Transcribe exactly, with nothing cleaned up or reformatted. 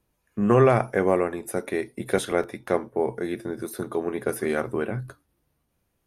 Nola ebalua nitzake ikasgelatik kanpo egiten dituzuen komunikazio jarduerak?